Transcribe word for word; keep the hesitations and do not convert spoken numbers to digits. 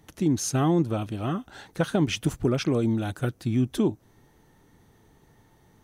עם סאונד ואווירה, כך גם בשיתוף פעולה שלו עם להקת יו טו.